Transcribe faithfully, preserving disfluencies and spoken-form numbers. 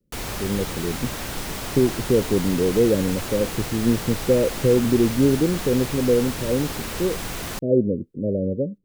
Eline kalıyordum. Sürekli şey yapıyordum böyle, yani mesela sekizinci sınıfta teori bire girdim, sonrasında babamın tayini çıktı, tayinle gittim Alanya'dan.